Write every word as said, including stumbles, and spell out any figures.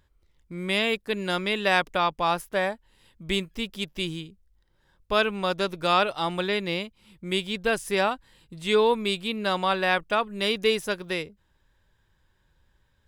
में इक नमें लैपटाप आस्तै विनती कीती ही पर मददगार अमले ने मिगी दस्सेआ जे ओह् मिगी नमां लैपटाप नेईं देई सकदे।